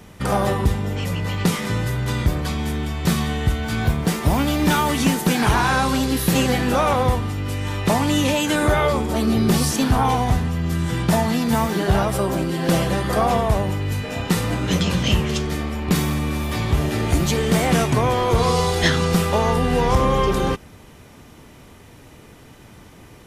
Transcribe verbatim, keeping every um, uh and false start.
Maybe a minute now. Only know you've been high when you're feeling low. Only hate the road when you're missing home. Only know you love her when you let her go. When you leave. And you let her go. No. Oh, oh.